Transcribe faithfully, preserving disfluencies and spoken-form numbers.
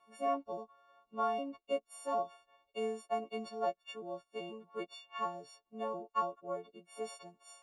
Example, mind itself is an intellectual thing which has no outward existence.